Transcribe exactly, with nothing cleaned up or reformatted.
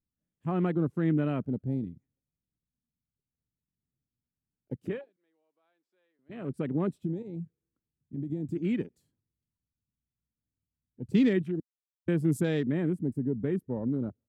How am I going to frame that up in a painting? A kid may walk by and say, man, it looks like lunch to me, and begin to eat it. A teenager says and say, man, this makes a good baseball. I'm going to